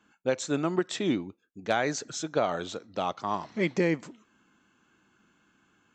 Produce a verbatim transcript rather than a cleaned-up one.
That's the number two, guys cigars dot com. Hey, Dave.